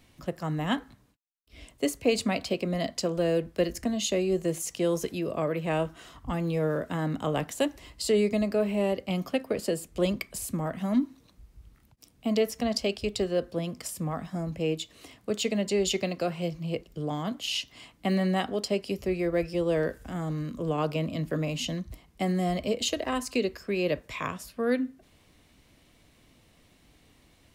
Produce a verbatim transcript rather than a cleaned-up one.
Click on that. This page might take a minute to load, but it's going to show you the skills that you already have on your um, Alexa. So you're going to go ahead and click where it says Blink Smart Home. And it's going to take you to the Blink Smart Home page. What you're going to do is you're going to go ahead and hit Launch, and then that will take you through your regular um, login information. And then it should ask you to create a password.